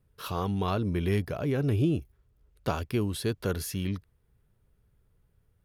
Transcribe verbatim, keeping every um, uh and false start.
خام مال ملے گا یا نہیں تاکہ اسے ترسیل